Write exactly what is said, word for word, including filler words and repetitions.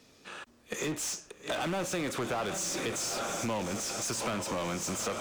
It's, I'm not saying it's without its its moments, suspense moments and stuff